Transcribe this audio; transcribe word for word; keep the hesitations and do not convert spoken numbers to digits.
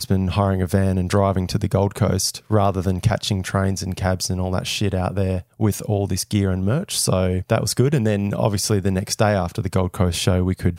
Brisbane, hiring a van and driving to the Gold Coast rather than catching trains and cabs and all that shit out there with all this gear and merch. So that was good. And then obviously the next day after the Gold Coast show, we could